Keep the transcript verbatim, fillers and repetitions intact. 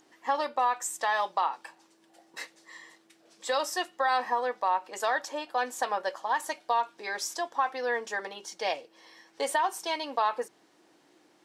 Hellerbach style Bach. Josef Brauheller Bock is our take on some of the classic Bock beers still popular in Germany today. This outstanding Bock is